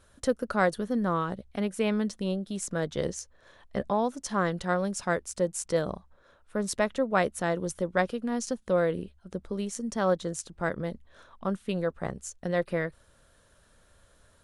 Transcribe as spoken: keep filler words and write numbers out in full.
took the cards with a nod, and examined the inky smudges, and all the time Tarling's heart stood still, for Inspector Whiteside was the recognized authority of the Police Intelligence Department on fingerprints and their character.